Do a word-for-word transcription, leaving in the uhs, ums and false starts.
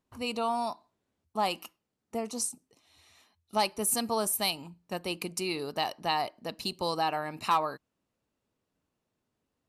They don't like they're just like the simplest thing that they could do that that the people that are in power